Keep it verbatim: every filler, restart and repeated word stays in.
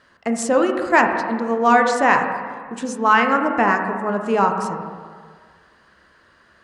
And so he crept into the large sack, which was lying on the back of one of the oxen.